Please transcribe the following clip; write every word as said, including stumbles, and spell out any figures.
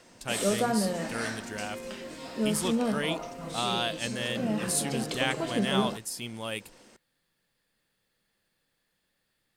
type things during the draft. He's looked great, uh, and then as soon as Dak went out, it seemed like